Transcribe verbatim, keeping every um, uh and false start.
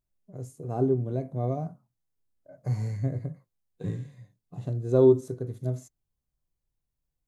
بس اتعلم ملاكمة بقى. عشان تزود ثقتي في نفسي.